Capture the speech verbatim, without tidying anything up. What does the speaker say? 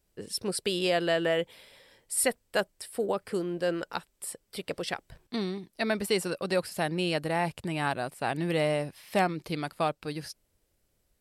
små spel eller sätt att få kunden att trycka på köp. Mm. Ja men precis, och det är också så här nedräkningar att så här, nu är det fem timmar kvar på just